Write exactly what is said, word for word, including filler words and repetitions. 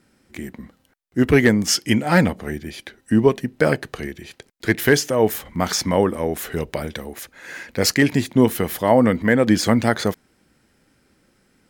geben. Übrigens, in einer Predigt über die Bergpredigt. Tritt fest auf, mach's Maul auf, hör bald auf. Das gilt nicht nur für Frauen und Männer, die sonntags auf